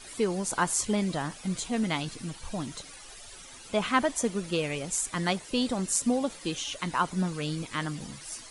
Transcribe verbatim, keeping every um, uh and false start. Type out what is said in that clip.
fills are slender and terminate in a point. Their habits are gregarious, and they feed on smaller fish and other marine animals.